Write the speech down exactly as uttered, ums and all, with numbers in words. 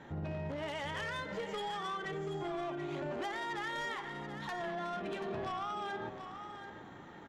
I just want to know that I, I love you more.